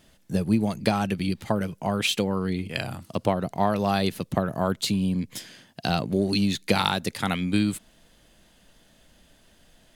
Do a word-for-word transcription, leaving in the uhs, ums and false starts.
that we want God to be a part of our story, yeah. a part of our life, a part of our team. Uh, we'll use God to kind of move